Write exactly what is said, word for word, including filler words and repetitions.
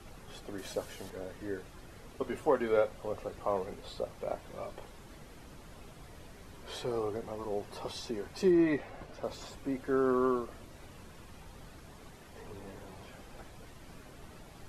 this three section guy here. But before I do that, I want to try powering this stuff back up. So I got my little Tusk C R T, Tusk speaker, and